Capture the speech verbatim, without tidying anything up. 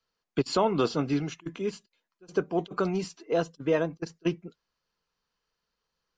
Besonders an diesem Stück ist, dass der Protagonist erst während des dritten